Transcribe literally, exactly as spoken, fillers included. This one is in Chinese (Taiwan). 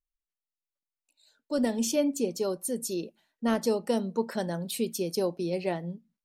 不能先解救自己，那就更不可能去解救别人。